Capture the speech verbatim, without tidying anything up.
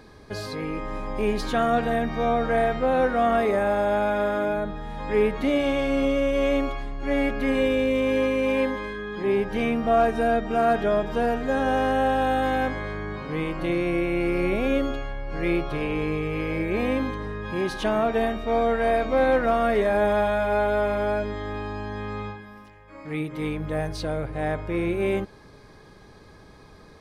His child and forever I am redeemed, redeemed, redeemed by the blood of the Lamb, redeemed, redeemed, His child and forever I am redeemed and so happy in